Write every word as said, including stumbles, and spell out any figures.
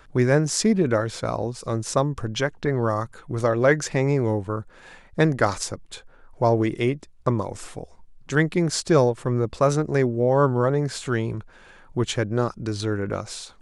We then seated ourselves on some projecting rock with our legs hanging over and gossiped while we ate a mouthful, drinking still from the pleasantly warm running stream which had not deserted us.